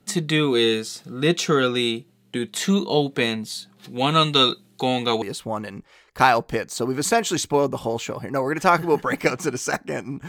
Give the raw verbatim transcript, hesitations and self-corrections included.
to do is literally do two opens, one on the Gonga. This one and Kyle Pitts. So we've essentially spoiled the whole show here. No, we're going to talk about breakouts in a second.